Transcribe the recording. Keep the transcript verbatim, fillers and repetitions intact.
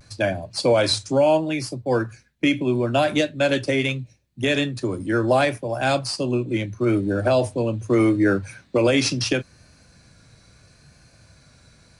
down. So I strongly support people who are not yet meditating, get into it. Your life will absolutely improve. Your health will improve. Your relationship